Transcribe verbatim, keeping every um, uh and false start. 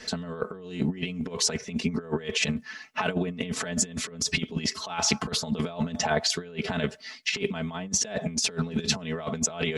So I remember early reading books like Think and Grow Rich and How to Win Friends and Influence People. These classic personal development texts really kind of shaped my mindset, and certainly the Tony Robbins audio